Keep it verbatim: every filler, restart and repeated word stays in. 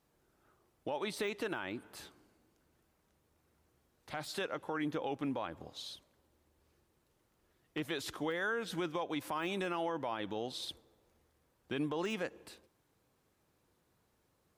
What we say tonight, test it according to open Bibles. If it squares with what we find in our Bibles, then believe it.